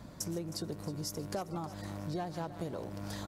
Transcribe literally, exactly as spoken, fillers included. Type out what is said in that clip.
linked to the Kogi State Governor, Yahya Bello.